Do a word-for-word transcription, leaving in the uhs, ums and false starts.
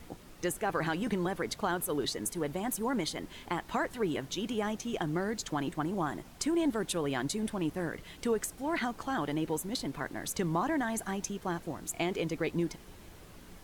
Discover how you can leverage cloud solutions to advance your mission at Part three of G D I T Emerge twenty twenty-one. Tune in virtually on June twenty-third to explore how cloud enables mission partners to modernize I T platforms and integrate new